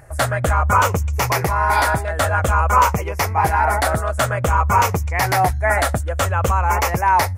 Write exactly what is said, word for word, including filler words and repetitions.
Se me escapa, Superman, el de la capa. Ellos se embalaron, pero no se me escapa. Que lo que, yo fui la para de este lado.